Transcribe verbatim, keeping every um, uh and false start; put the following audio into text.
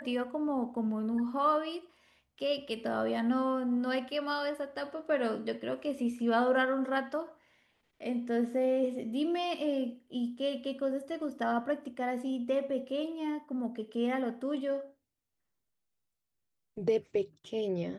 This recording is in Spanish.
Tío, como, como en un hobby que, que todavía no, no he quemado esa etapa, pero yo creo que sí, sí va a durar un rato. Entonces, dime, eh, ¿y qué, qué cosas te gustaba practicar así de pequeña? Como que qué era lo tuyo. De pequeña.